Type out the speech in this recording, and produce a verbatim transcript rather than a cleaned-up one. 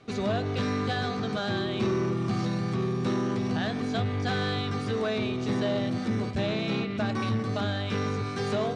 was working down the mines, and sometimes the wages there were paid back in fines. So